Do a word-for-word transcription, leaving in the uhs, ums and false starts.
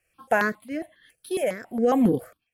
pátria, que é o amor.